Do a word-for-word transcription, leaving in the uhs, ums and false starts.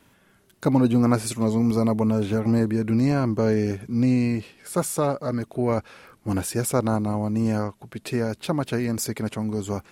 Kama unajiunga nasi, tunazungumza na Bwana Germain Biadunia ambaye ni sasa amekuwa mwanasiasa na anawania kupitia chama cha A N C kinachoongozwa